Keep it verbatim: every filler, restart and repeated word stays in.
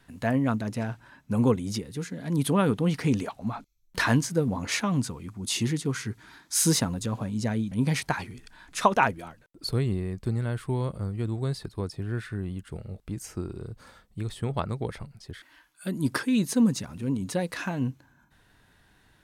简单让大家能够理解，就是哎，你总要有东西可以聊嘛。谈资的往上走一步，其实就是思想的交换，一加一应该是大于超大于二的。所以对您来说，嗯、呃，阅读跟写作其实是一种彼此一个循环的过程。其实，呃，你可以这么讲，就是你在看